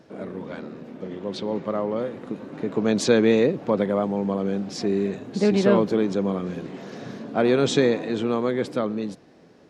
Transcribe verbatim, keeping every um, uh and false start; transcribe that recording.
Arrogant, perquè qualsevol paraula que comença bé pot acabar molt malament si, si se la utilitza malament. Ara, jo no sé, és un home que està al mig